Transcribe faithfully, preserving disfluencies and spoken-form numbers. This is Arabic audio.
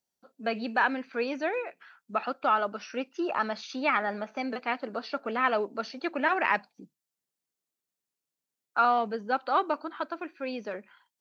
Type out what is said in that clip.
باجيب بقى من الفريزر باحطه على بشرتي، امشيه على المسام بتاعه البشره كلها، على بشرتي كلها ورقبتي. اه بالظبط، اه بكون حاطاه في الفريزر.